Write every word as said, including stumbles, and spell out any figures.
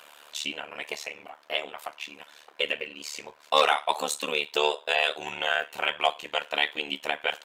non è che sembra, è una faccina ed è bellissimo. Ora ho costruito eh, un tre blocchi per tre, quindi tre per